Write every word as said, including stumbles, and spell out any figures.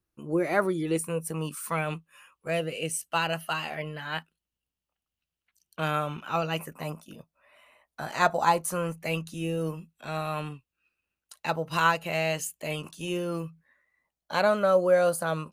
wherever you're listening to me from, whether it's Spotify or not. Um, I would like to thank you. Uh, Apple iTunes, thank you. Um, Apple Podcasts, thank you. I don't know where else I'm